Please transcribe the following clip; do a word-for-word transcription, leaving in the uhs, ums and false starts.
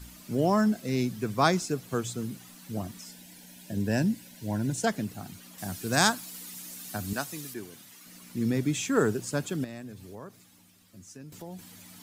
Warn a divisive person once, and then warn him a second time. After that, have nothing to do with him. You may be sure that such a man is warped and sinful